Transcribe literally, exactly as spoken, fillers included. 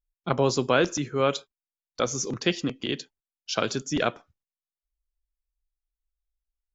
Aber sobald sie hört, dass es um Technik geht, schaltet sie ab.